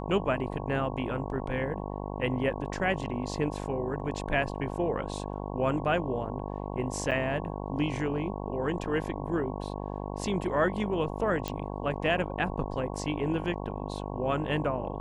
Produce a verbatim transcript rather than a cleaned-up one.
Nobody could now be unprepared, and yet the tragedies henceforward which passed before us, one by one, in sad, leisurely, or in terrific groups, seemed to argue a lethargy like that of apoplexy in the victims, one and all.